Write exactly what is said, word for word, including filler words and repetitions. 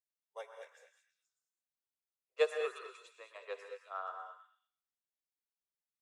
like this. I guess it was interesting, I guess, um,